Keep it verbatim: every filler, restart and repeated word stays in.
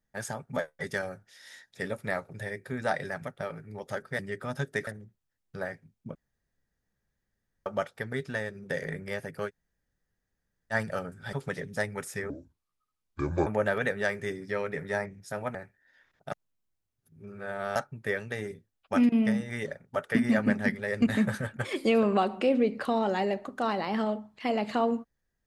Sáng sớm bảy giờ, thì lúc nào cũng thế, cứ dậy là bắt đầu một thói quen như có thức tiếng Anh là bật, bật cái mic lên để nghe thầy cô anh ở hạnh phúc mà điểm danh một xíu. Nếu mà Mùa nào có điểm danh thì vô điểm danh, xong bắt này ờ, tắt tiếng đi, bật Ừ. cái bật cái ghi âm màn hình lên. Nhưng mà bật cái record lại là có coi lại không hay là không?